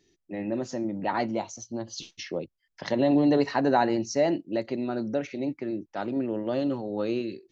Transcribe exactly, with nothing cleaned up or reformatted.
لان ده مثلا بيبقى عادي ليه احساس نفسي شويه. فخلينا نقول ان ده بيتحدد على الانسان، لكن ما نقدرش ننكر ان التعليم الاونلاين هو ايه